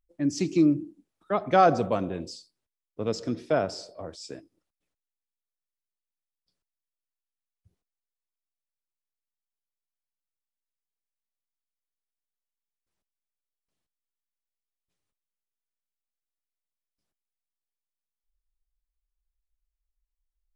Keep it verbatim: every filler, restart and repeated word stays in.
and seeking God's abundance, let us confess our sin.